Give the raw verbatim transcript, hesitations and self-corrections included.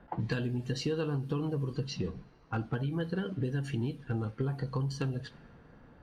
Delimitació de l'entorn de protecció: el perímetre ve definit en el pla que consta en l'expedient.